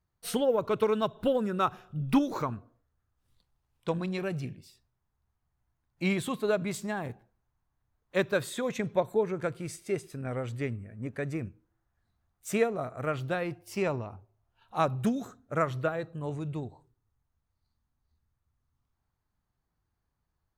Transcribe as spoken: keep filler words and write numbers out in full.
слово, которое наполнено Духом, то мы не родились. И Иисус тогда объясняет, это все очень похоже, как естественное рождение. Никодим. Тело рождает тело, а дух рождает новый дух.